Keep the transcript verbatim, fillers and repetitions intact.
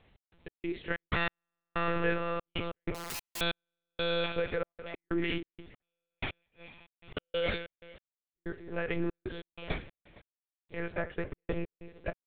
Letting loose. It's actually